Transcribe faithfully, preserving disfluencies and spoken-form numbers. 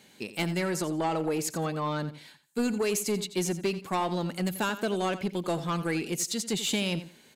and there is a lot of waste going on. Food wastage is a big problem, and the fact that a lot of people go hungry, it's just a shame.